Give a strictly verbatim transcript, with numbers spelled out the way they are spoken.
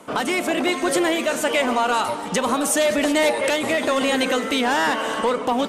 अजी फिर भी कुछ नहीं कर सके हमारा, जब हमसे भिड़ने कई कई टोलियां निकलती हैं और पहुंच